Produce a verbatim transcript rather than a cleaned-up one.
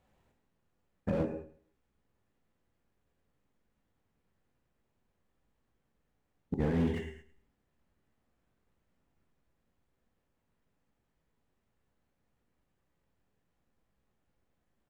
جميل.